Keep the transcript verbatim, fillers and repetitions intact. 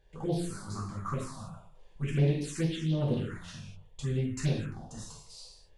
but also was under a crest fire, which made it stretch in either direction to an interminable distance.